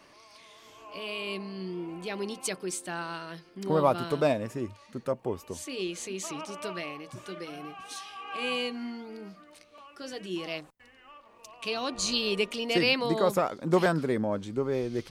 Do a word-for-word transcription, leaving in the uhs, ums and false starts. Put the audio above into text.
E diamo inizio a questa nuova... Come va? Tutto bene? Sì, tutto a posto? Sì, sì, sì, tutto bene, tutto bene. E, cosa dire? Che oggi declineremo... Sì, di cosa, dove andremo oggi? Dove